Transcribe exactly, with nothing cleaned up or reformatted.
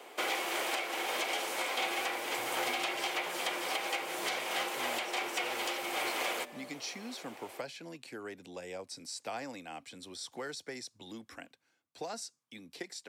You can choose from professionally curated layouts and styling options with Squarespace Blueprint. Plus, you can kickstart